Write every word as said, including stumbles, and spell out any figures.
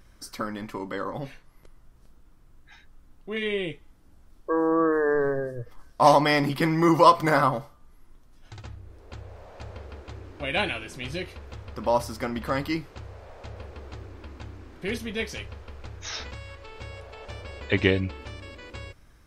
is turned into a barrel. Whee! Oh man, he can move up now. Wait, I know this music. The boss is gonna be cranky. Appears to be Dixie. Again.